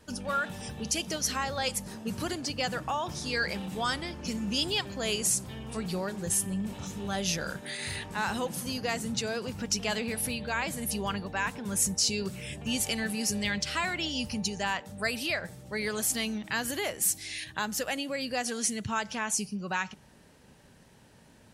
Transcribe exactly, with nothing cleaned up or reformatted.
were. We take those highlights, we put them together all here in one convenient place for your listening pleasure. Uh, hopefully you guys enjoy what we've put together here for you guys. And if you want to go back and listen to these interviews in their entirety, you can do that right here where you're listening as it is. Um, so anywhere you guys are listening to podcasts, you can go back